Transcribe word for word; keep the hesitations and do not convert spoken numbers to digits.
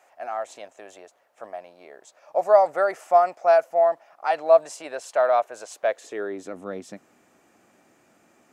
an R C enthusiast for many years. Overall, very fun platform. I'd love to see this start off as a spec series of racing.